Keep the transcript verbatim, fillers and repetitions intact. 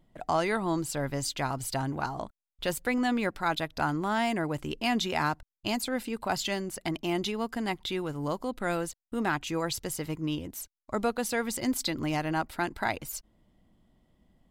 All your home service jobs done well. Just bring them your project online or with the Angie app, answer a few questions, and Angie will connect you with local pros who match your specific needs. Or book a service instantly at an upfront price.